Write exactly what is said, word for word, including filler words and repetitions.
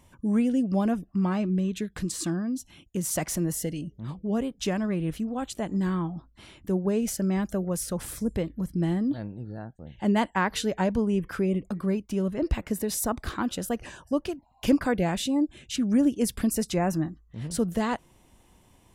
really one of my major concerns is Sex and the City. Mm-hmm. What it generated. If you watch that now, the way Samantha was so flippant with men. And exactly. And that actually, I believe, created a great deal of impact because they're subconscious. Like, look at Kim Kardashian. She really is Princess Jasmine. Mm-hmm. So that